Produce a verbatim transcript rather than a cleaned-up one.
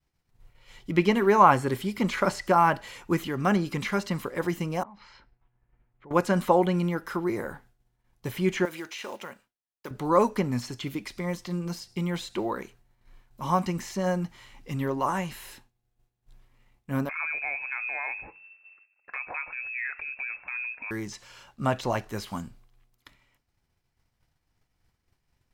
You begin to realize that if you can trust God with your money, you can trust Him for everything else. For what's unfolding in your career, the future of your children, the brokenness that you've experienced in this, in your story, the haunting sin in your life. You know, and there much like this one.